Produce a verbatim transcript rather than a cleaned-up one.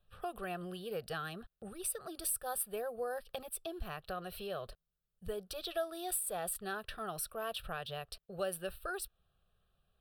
Program lead at Dime recently discussed their work and its impact on the field. The Digitally Assessed Nocturnal Scratch Project was the first